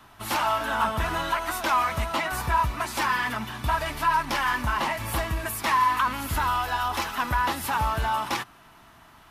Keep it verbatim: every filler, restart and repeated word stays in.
I'm feeling like a star, you can't stop my shine. I'm loving cloud nine, my head's in the sky. I'm solo, I'm riding solo.